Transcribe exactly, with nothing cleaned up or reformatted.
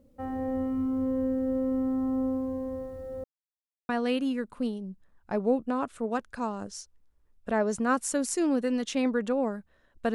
My lady your queen, I wot not for what cause, but I was not so soon within the chamber door,